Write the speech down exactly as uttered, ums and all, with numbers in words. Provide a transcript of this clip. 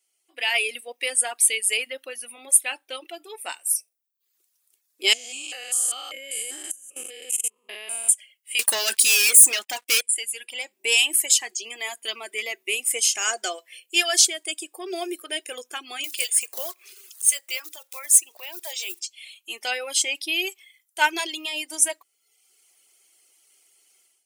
dobrar ele, vou pesar para vocês verem e depois eu vou mostrar a tampa do vaso. Ficou aqui esse meu tapete, vocês viram que ele é bem fechadinho, né? A trama dele é bem fechada, ó. E eu achei até que econômico, né? Pelo tamanho que ele ficou, setenta por cinquenta, gente. Então eu achei que tá na linha aí dos econômicos.